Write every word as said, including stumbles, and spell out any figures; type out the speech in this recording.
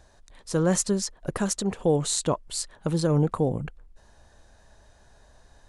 Sir Leicester's accustomed horse stops of his own accord.